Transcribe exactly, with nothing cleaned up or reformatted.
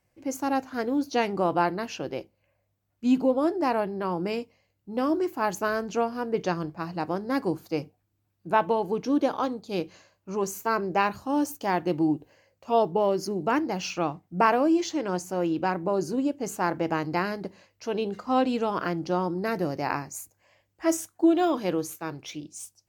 پسرت هنوز جنگاور نشده. بیگمان در آن نامه نام فرزند را هم به جهان پهلوان نگفته و با وجود آن که رستم درخواست کرده بود تا بازوبندش را برای شناسایی بر بازوی پسر ببندند، چون این کاری را انجام نداده است. پس گناه رستم چیست؟